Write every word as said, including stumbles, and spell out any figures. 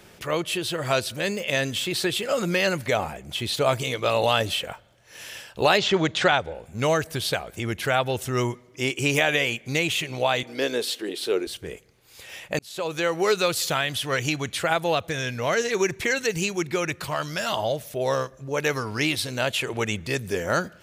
approaches her husband, and she says, you know, the man of God. And she's talking about Elisha. Elisha would travel north to south. He would travel through, he had a nationwide ministry, so to speak. And so there were those times where he would travel up in the north. It would appear that he would go to Carmel for whatever reason, not sure what he did there.